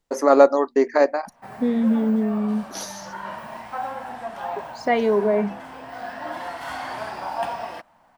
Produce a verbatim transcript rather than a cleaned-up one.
दस वाला नोट देखा है ना। हम्म हम्म हम्म, सही हो गए।